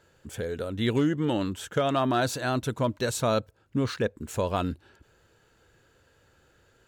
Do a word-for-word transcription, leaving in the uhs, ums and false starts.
Feldern. Die Rüben- und Körnermaisernte kommt deshalb nur schleppend voran.